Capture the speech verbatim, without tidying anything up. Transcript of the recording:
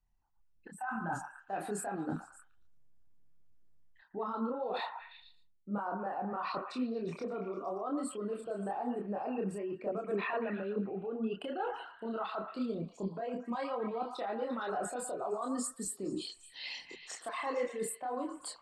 في سمنة، لا في سمنة. وهنروح مع مع حاطين الكبد والقوانص ونفضل نقلب نقلب زي كباب الحله لما يبقوا بني كده، ونروح حاطين كوبايه ميه ونوطي عليهم على اساس القوانص تستوي. في حاله استوت